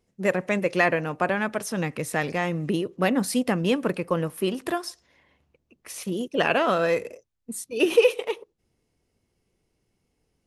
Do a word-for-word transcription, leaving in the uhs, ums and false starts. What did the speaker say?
De repente, claro, no, para una persona que salga en vivo, bueno, sí, también, porque con los filtros, sí, claro, eh, sí,